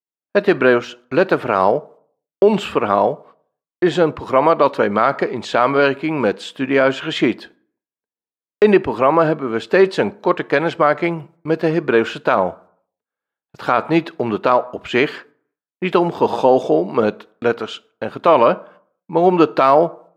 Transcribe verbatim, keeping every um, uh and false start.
Het Hebreeuws letterverhaal, Ons Verhaal, is een programma dat wij maken in samenwerking met Studiehuis Geschied. In dit programma hebben we steeds een korte kennismaking met de Hebreeuwse taal. Het gaat niet om de taal op zich, niet om gegoochel met letters en getallen, maar om de taal